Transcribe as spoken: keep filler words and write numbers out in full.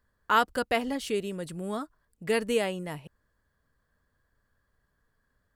آپ کا پہلا شعری مجموعہ گرد آئینہ ہے۔